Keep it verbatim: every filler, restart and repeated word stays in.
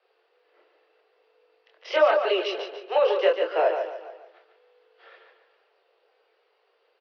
Все отлично. Можете отдыхать.